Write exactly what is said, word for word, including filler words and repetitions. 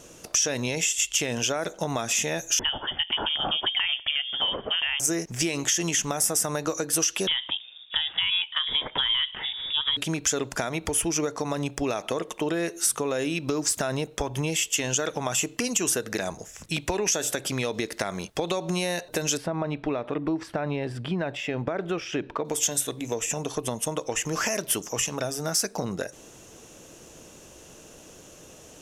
przenieść ciężar o masie razy większy niż masa samego egzoszkieletu. Takimi przeróbkami posłużył jako manipulator, który z kolei był w stanie podnieść ciężar o masie pięćset gramów i poruszać takimi obiektami. Podobnie tenże sam manipulator był w stanie zginać się bardzo szybko, bo z częstotliwością dochodzącą do ośmiu herców, osiem razy na sekundę.